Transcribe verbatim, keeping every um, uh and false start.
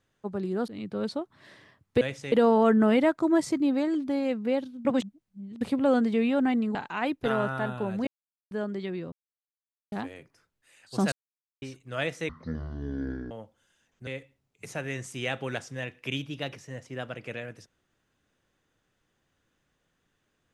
poco peligroso y todo eso, pe- Ese, pero no era como ese nivel de ver, por ejemplo, donde yo vivo no hay ninguna, hay, pero están como ah, muy ya, de donde yo vivo, ¿ya? perfecto. O Son, sea, sí, no hay ese, como- no hay esa densidad poblacional crítica que se necesita para que realmente